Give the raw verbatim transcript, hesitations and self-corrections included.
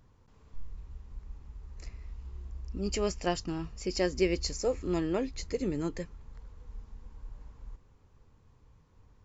ничего страшного, сейчас девять часов ноль ноль четыре минуты.